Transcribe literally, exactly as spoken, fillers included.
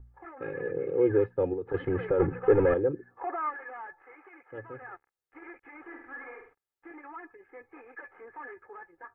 Ee, o yüzden İstanbul'a taşınmışlar benim ailem. Hı hı.